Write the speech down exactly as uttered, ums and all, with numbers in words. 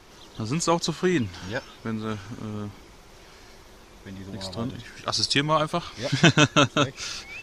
Da sind sie auch zufrieden. Ja. Wenn sie äh, Wenn die so nichts drin. Ich assistiere mal einfach. Ja.